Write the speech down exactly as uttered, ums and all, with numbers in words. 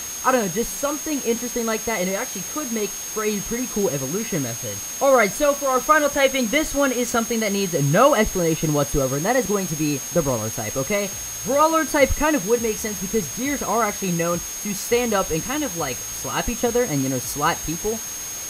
I don't know, just something interesting like that, and it actually could make for a pretty cool evolution method. Alright, so for our final typing, this one is something that needs no explanation whatsoever, and that is going to be the Brawler type, okay? Brawler type kind of would make sense because gears are actually known to stand up and kind of like slap each other and, you know, slap people.